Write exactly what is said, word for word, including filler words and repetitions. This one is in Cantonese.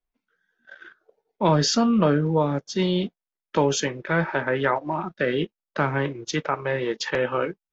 外甥女話知渡船街係喺油麻地，但係唔知搭咩嘢車去